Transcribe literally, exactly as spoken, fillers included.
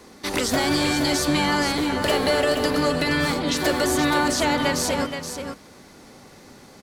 Признание несмелое проберут до глубины, чтобы замолчать для всех.